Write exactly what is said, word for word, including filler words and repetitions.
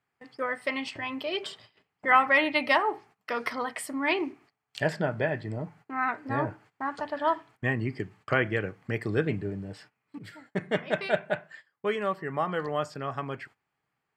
your finished rain gauge, you're all ready to go. Go collect some rain. That's not bad, you know? Uh, no, yeah. Not bad at all. Man, you could probably get a make a living doing this. Maybe. Well, you know, if your mom ever wants to know how much